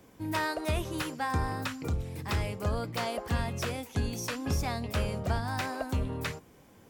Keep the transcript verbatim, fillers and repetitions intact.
人的希望，爱无该拍一个牺牲上的梦。